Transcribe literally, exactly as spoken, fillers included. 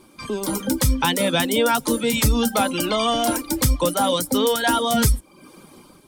I never knew I could be used by the Lord, cause I was told I was